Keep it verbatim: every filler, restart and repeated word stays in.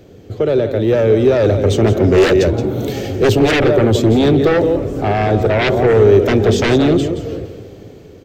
Mejora la calidad de vida de las personas con V I H. Es un gran reconocimiento al trabajo de tantos años